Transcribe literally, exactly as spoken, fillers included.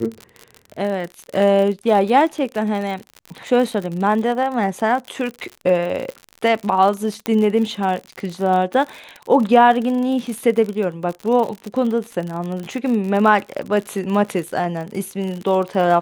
Evet, eee, ya, gerçekten, hani, şöyle söyleyeyim, bende de mesela Türk eee, de bazı ş dinlediğim şarkıcılarda o gerginliği hissedebiliyorum. Bak bu bu konuda da seni anladım. Çünkü Memel Bati Matiz aynen ismini doğru telaffuz